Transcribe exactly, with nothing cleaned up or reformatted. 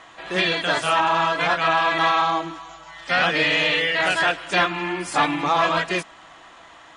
तीर्थसाधकानां तदेकसत्यं सम्भवति।